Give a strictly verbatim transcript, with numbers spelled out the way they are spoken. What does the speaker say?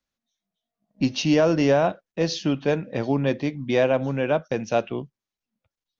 Itxialdia ez zuten egunetik biharamunera pentsatu.